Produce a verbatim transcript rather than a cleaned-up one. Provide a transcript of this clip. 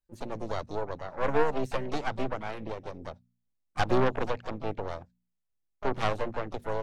सी नदी जाती है बता। और वो रिसेंटली अभी बना है इंडिया के अंदर, अभी वो प्रोजेक्ट कंप्लीट हुआ है टू थाउजेंड ट्वेंटी फोर